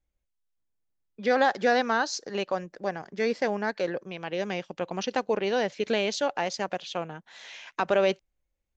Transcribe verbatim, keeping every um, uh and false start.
Yo, la, yo además le conté, bueno, yo hice una que lo- mi marido me dijo, pero ¿cómo se te ha ocurrido decirle eso a esa persona? Aproveché